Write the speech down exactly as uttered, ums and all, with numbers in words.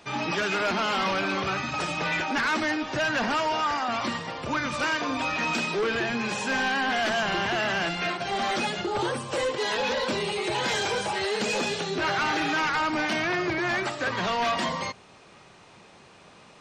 جذرها والمد. نعم انت الهوى والفن والانسان. نعم نعم انت الهوى